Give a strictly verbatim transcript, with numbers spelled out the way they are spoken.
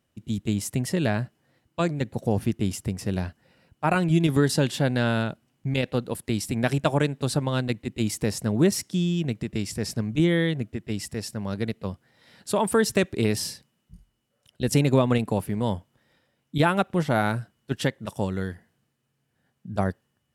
tea tasting sila, pag nagko-coffee tasting sila. Parang universal siya na method of tasting. Nakita ko rin to sa mga nagtitaste test ng whiskey, nagtitaste test ng beer, nagtitaste test ng mga ganito. So, ang first step is, let's say nagawa mo na yung coffee mo. Iangat mo siya to check the color. Dark.